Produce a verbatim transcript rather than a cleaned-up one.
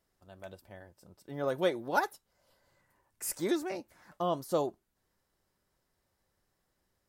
And I met his parents. And, and you're like, wait, what? Excuse me? Um, so...